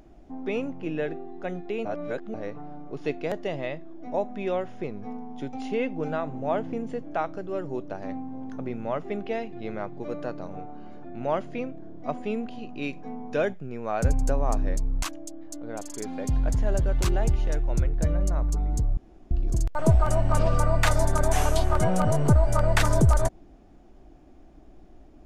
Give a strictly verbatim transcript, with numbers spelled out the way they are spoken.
Pain killer contain रखता है उसे कहते हैं ओपियोरफिन, जो छह गुना मॉर्फिन से ताकतवर होता है। अभी मॉर्फिन क्या है ये मैं आपको बताता हूँ। मॉर्फिन अफीम की एक दर्द निवारक दवा है। अगर आपको ये फैक्ट अच्छा लगा तो लाइक शेयर कमेंट करना ना भूलिए। करो करो करो करो करो करो करो करो करो करो करो